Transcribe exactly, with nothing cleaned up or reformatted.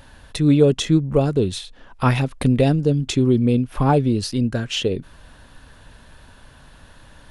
To your two brothers, I have condemned them to remain five years in that shape.